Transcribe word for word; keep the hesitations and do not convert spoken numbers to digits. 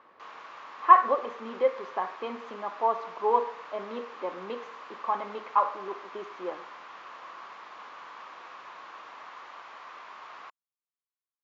Hard work is needed to sustain Singapore's growth amid the mixed economic outlook this year.